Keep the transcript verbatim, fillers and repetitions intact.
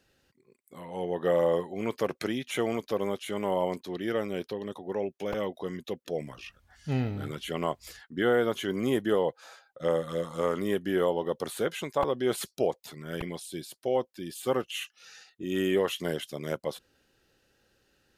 ovoga, unutar priče, unutar, znači, ono, avanturiranja i tog nekog roleplaya u kojem mi to pomaže. Mm. Znači, ono, bio je, znači, nije bio, uh, uh, nije bio ovoga perception, tada bio je spot, ne, imao si spot i search i još nešto, ne, pa